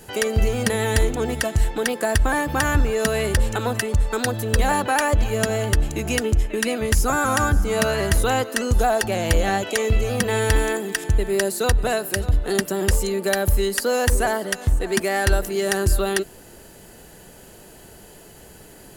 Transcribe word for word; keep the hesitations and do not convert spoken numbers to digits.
Can't deny, Monica, Monica, quack, quack me away. I'm wanting, I'm wanting your body away. You give me, you give me something away. Swear to God, yeah, I can't deny. Baby, you're so perfect. Anytime I see you, girl, I feel so excited. Baby, girl, I love you, I swear.